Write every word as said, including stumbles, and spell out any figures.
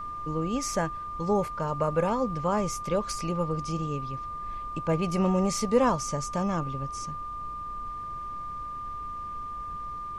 Луиса ловко обобрал два из трех сливовых деревьев и, по-видимому, не собирался останавливаться.